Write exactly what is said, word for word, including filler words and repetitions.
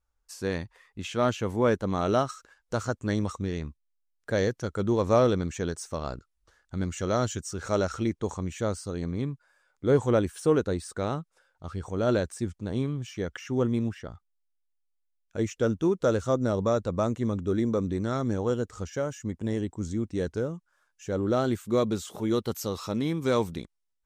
אישרה השבוע את המהלך תחת תנאים מחמירים. כעת הכדור עבר לממשלת ספרד. הממשלה שצריכה להחליט תוך חמישה עשר ימים לא יכולה לפסול את העסקה, אך יכולה להציב תנאים שיקשו על מימושה. ההשתלטות על אחד מארבעת הבנקים הגדולים במדינה מעוררת חשש מפני ריכוזיות יתר, שעלולה לפגוע בזכויות הצרכנים והעובדים.